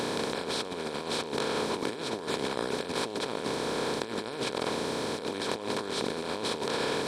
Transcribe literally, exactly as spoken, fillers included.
have somebody in the household who is working hard and full-time. They've got a job. At least one person in the household